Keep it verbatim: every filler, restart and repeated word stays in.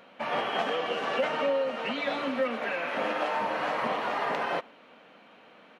Will the circle be unbroken?